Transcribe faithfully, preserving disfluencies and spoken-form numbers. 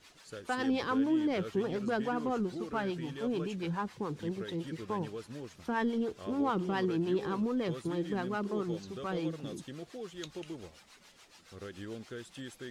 Fani Amulle fún ẹgbẹ́ agbábọ́ọ̀lù Super Eagles fún ìdíje AFCON twenty twenty-four. Fani Nwabali ni Amulle fún ẹgbẹ́ agbábọ́ọ̀lù Super Eagles.